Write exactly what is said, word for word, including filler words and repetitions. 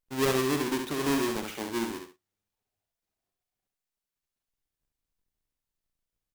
y arriver de détourner les marchandises.